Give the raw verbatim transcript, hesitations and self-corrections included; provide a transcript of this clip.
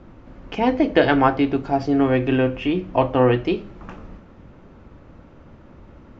Can I take the M R T to Casino Regulatory Authority?